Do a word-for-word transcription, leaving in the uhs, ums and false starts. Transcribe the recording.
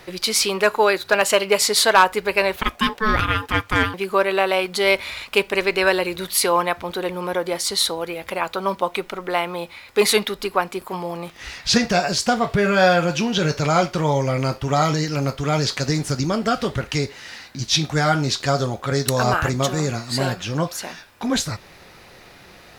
il vice sindaco e tutta una serie di assessorati, perché nel frattempo era entrata in vigore la legge che prevedeva la riduzione appunto del numero di assessori, ha creato non pochi problemi, penso in tutti quanti i comuni. Senta, stava per raggiungere tra l'altro la naturale, la naturale scadenza di mandato, perché i cinque anni scadono credo a, a maggio, primavera, a sì, maggio, no? Sì. Come sta?